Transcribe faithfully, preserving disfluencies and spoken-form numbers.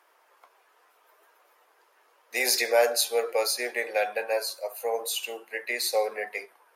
These demands were perceived in London as affronts to British sovereignty.